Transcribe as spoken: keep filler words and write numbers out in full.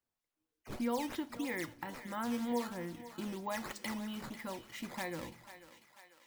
He also appeared as Manny Morgan in the West End musical "Chicago".